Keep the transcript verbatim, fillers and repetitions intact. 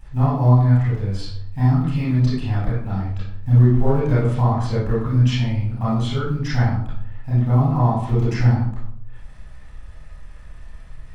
Not long after this, Am came into camp at night and reported that a fox had broken the chain on a certain trap and gone off with the trap.